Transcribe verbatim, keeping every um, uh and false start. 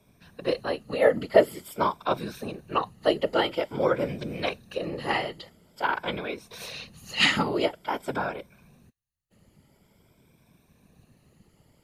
a bit, like, weird, because it's not, obviously, not, like, the blanket more than the neck and head. So, anyways, so, yeah, that's about it.